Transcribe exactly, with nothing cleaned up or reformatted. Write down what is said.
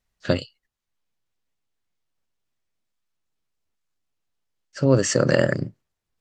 はい。そうですよね。